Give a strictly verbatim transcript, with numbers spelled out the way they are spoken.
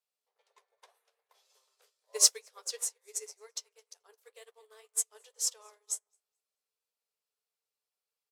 This free concert series is your ticket to unforgettable nights under the stars.